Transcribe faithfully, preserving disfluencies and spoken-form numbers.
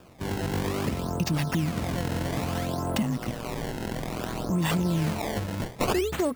It will be delicate, revealing, simple